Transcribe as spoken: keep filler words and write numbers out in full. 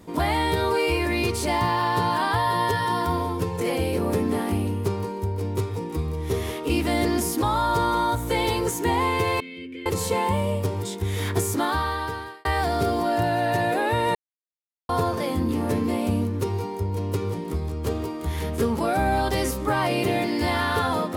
When we reach out, day or night, even small things make a change. A smile, a word, all in your name. The world is brighter now.